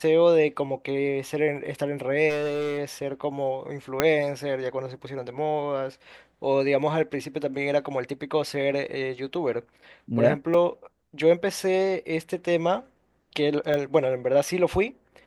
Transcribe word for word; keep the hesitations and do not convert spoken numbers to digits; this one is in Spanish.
S E O de como que ser en- estar en redes, ser como influencer, ya cuando se pusieron de modas, o digamos al principio también era como el típico ser eh, youtuber. Por ¿Ya? ejemplo, yo empecé este tema, que el- el- bueno, en verdad sí lo fui,